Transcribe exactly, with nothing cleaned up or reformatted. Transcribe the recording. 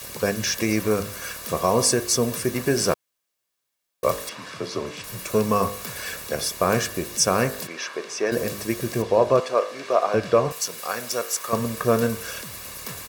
Brennstäbe, Voraussetzung für die Beseitigung aktiv verseuchten Trümmer. Das Beispiel zeigt, wie speziell entwickelte Roboter überall dort zum Einsatz kommen können,